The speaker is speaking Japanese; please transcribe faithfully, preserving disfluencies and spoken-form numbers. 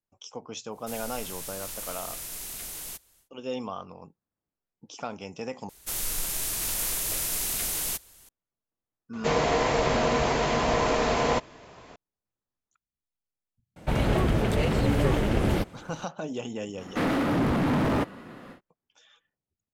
帰国してお金がない状態だったから、それで今、あの、期間限定でこの、うん。いやいやいやいや。